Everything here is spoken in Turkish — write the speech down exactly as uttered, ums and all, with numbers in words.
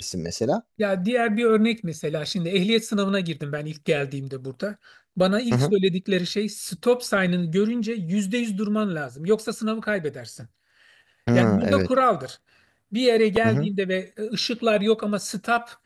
mesela? Ya diğer bir örnek mesela şimdi ehliyet sınavına girdim ben ilk geldiğimde burada. Bana Hı ilk hı. söyledikleri şey stop sign'ını görünce yüzde yüz durman lazım. Yoksa sınavı kaybedersin. Yani Hı, burada evet. kuraldır. Bir yere Hı hı. geldiğinde ve ışıklar yok ama stop